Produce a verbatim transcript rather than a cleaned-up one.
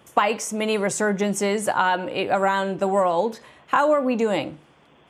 spikes, mini resurgences um, around the world. How are we doing?